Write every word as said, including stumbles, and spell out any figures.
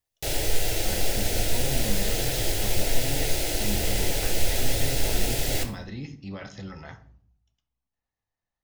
Asociaciones entre Alicante, Valencia, Madrid y Barcelona.